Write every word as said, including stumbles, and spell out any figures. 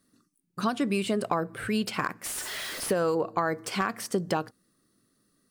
Contributions are pre-tax, so are tax deductible.